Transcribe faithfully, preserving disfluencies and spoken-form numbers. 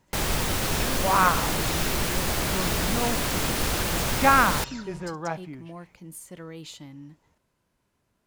Wow. No. God is their refuge. Take more consideration.